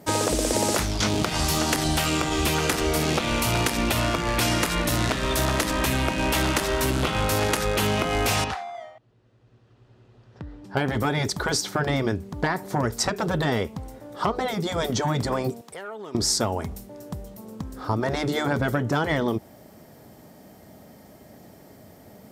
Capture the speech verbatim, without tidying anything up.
Hi everybody, it's Christopher Naiman, back for a tip of the day. How many of you enjoy doing heirloom sewing? How many of you have ever done heirloom?